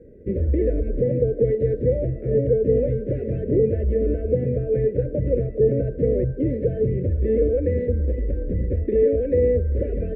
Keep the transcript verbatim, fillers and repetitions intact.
Bila mkongo kwenye show autoboy, kama unajiona mwamba wenzako tunakuona toy. Inga hii lione lione kama